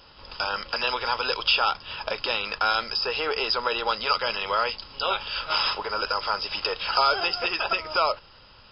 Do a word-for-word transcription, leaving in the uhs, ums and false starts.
Um, and then we're going to have a little chat again. Um, so here it is on Radio one. You're not going anywhere, are you? No. We're going to let down fans if you did. Uh, this is TikTok.